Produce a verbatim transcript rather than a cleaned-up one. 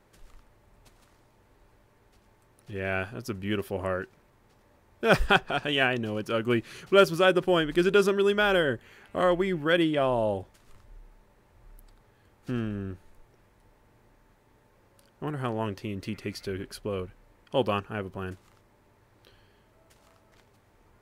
Yeah, that's a beautiful heart. Yeah, I know it's ugly, but that's beside the point because it doesn't really matter. Are we ready, y'all? Hmm. I wonder how long T N T takes to explode. Hold on, I have a plan.